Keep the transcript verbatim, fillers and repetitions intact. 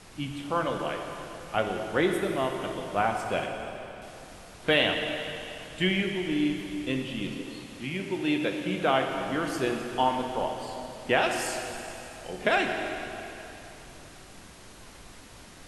eternal life. I will raise them up at the last day. Fam, do you believe in Jesus? Do you believe that he died for your sins on the cross? Yes? Okay.